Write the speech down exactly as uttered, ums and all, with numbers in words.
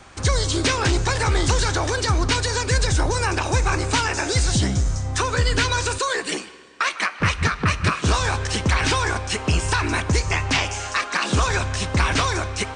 就一听要让你反抗命，从小就混江湖，刀尖上点着血，我难道会把你发来的律师信？除非你他妈是苏月婷。I got I got I got loyalty, got loyalty inside my D N A. I got loyalty, got loyalty.